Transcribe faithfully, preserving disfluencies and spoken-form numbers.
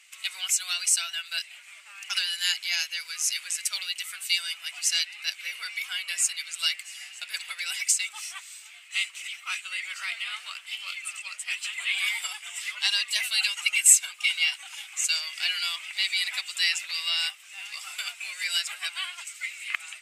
every once in a while we saw them, but other than that, yeah, there was it was a totally different feeling, like you said, that they were behind us, and it was like a bit more relaxing. And can you quite believe it right now? What, what what's happening to you? I don't, definitely don't think it's sunk in yet. So I don't know. Maybe in a couple days we'll uh, we'll, we'll realize what happened.